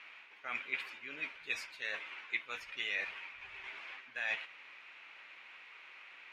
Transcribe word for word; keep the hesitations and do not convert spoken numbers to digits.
From its unique gesture, it was clear that